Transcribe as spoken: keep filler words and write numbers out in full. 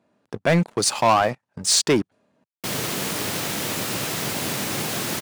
The bank was high and steep.